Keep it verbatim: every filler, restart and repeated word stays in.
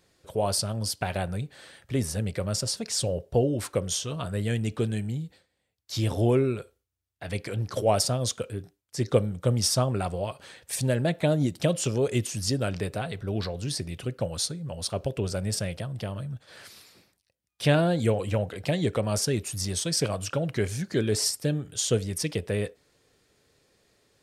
croissance par année. Puis là, ils disaient, mais comment ça se fait qu'ils sont pauvres comme ça en ayant une économie qui roule avec une croissance comme, comme il semble l'avoir. Puis finalement, quand, il, quand tu vas étudier dans le détail, puis là, aujourd'hui, c'est des trucs qu'on sait, mais on se rapporte aux années cinquante quand même. Quand, ils ont, ils ont, quand il a commencé à étudier ça, il s'est rendu compte que vu que le système soviétique était